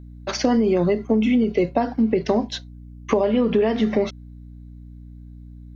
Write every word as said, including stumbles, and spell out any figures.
La personne ayant répondu n'était pas compétente pour aller au-delà du constat.